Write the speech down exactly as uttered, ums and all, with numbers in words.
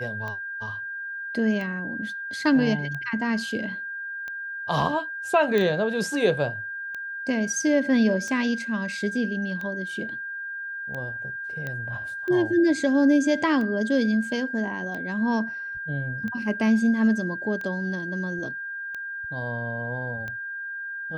变哇啊对呀，我上个月还哦下大雪。啊！上个月那不就四月份？对，四月份有下一场十几厘米厚的雪。我的天呐，四月份好，的时候，那些大鹅就已经飞回来了，然后，然嗯，后还担心它们怎么过冬呢？那么冷。哦。